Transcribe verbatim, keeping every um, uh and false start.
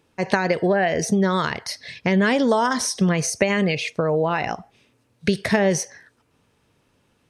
I thought it was not. And I lost my Spanish for a while because